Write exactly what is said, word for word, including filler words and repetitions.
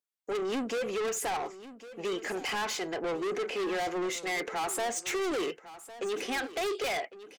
When you give yourself the compassion that will lubricate your evolutionary process, truly, and you can't fake it,